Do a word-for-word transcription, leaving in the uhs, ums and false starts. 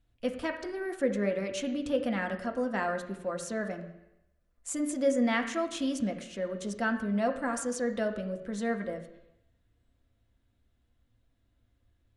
If kept in the refrigerator, it should be taken out a couple of hours before serving. Since it is a natural cheese mixture which has gone through no process or doping with preservative,